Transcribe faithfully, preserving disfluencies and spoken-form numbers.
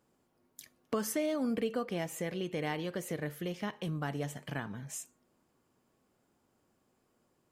Posee un rico quehacer literario que se refleja en varias ramas.